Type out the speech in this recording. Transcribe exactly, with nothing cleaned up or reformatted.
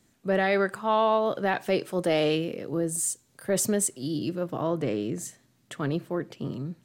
But I recall that fateful day. It was Christmas Eve of all days, twenty fourteen.